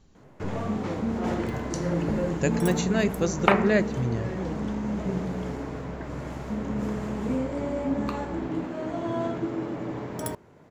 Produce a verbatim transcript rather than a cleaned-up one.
Так начинай поздравлять меня.